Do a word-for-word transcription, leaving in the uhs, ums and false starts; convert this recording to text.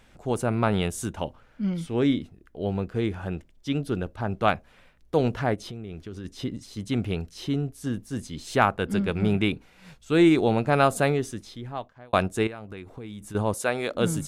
扩散蔓延势头，嗯，所以我们可以很精准的判断，动态清零就是习近平亲自自己下的这个命令。嗯，所以我们看到三月十七号开完这样的会议之后，三月二十